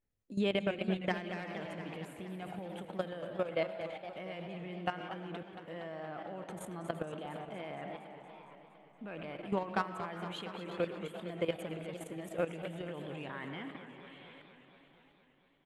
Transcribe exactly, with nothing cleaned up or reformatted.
Yere böyle minderler de atabilirsin. Yine koltukları böyle e, birbirinden ayırıp e, ortasına da böyle e, böyle yorgan tarzı bir şey koyup böyle üstüne de yatabilirsiniz. Öyle güzel olur yani.